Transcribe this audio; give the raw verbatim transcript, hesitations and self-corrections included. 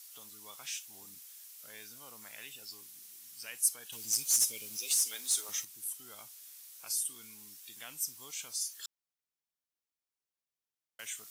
dann so überrascht wurden. Weil, sind wir doch mal ehrlich, also seit zweitausendsiebzehn, zweitausendsechzehn, wenn nicht sogar schon viel früher, hast du in den ganzen Wirtschaftskreis